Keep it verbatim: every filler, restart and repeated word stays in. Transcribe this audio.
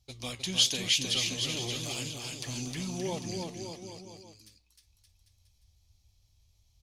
by two stations on the railway line from New Warden.